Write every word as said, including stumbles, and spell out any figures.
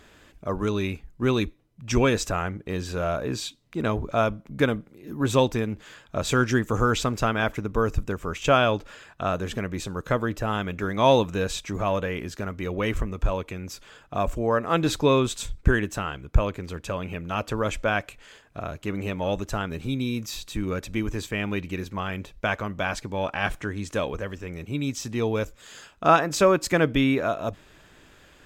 a really, really joyous time is, uh, is you know, uh, going to result in uh, surgery for her sometime after the birth of their first child. Uh, there's going to be some recovery time, and during all of this, Jrue Holiday is going to be away from the Pelicans uh, for an undisclosed period of time. The Pelicans are telling him not to rush back, uh, giving him all the time that he needs to uh, to be with his family, to get his mind back on basketball after he's dealt with everything that he needs to deal with. Uh, and so it's going to be a, a